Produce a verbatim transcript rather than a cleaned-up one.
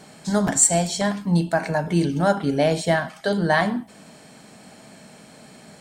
No marceja, ni per l'abril no abrileja, tot l'any